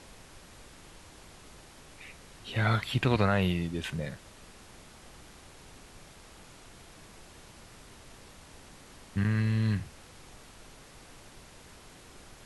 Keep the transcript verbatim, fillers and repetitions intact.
いやー、聞いたことないですね。うーん。